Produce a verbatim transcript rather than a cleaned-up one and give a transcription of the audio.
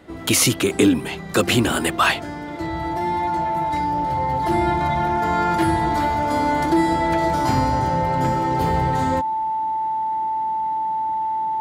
किसी के इल्म में कभी ना आने पाए।